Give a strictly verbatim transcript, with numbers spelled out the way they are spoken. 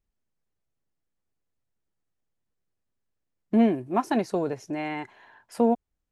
うん、まさにそうですね。そう